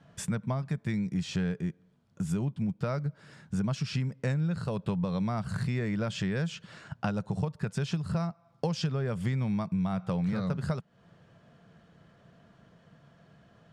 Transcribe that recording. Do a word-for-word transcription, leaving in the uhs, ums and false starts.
סנאפ מרקטינג היא שזהות מותג זה משהו שאם אין לך אותו ברמה הכי יעילה שיש, הלקוחות קצה שלך או שלא יבינו מה, מה אתה אומר, אתה בכלל